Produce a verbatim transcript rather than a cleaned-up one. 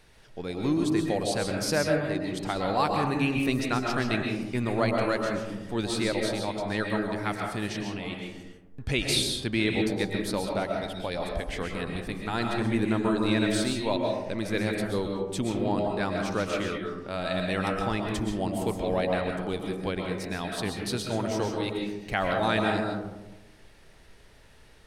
Well, they lose, they fall to seven and seven, they lose Tyler Lockett in the game, things not trending in the right direction for the Seattle Seahawks, and they are going to have to finish on a pace to be able to get themselves back in this playoff picture again. We think nine's going to be the number in the N F C. Well, that means they'd have to go two and one down the stretch here, uh, and they are not playing two and one football right now with the way they've played against now San Francisco on a short week, Carolina.